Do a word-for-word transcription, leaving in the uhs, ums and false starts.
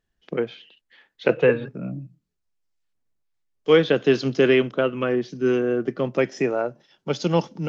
Pois, já tens, pois, já tens de meter aí um bocado mais de, de complexidade. Mas tu não,